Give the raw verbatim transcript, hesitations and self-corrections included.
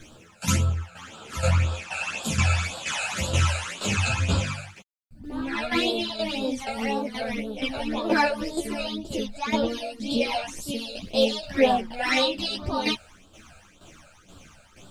My name is Aaron, and you are listening to W G F C eight Crib ninety point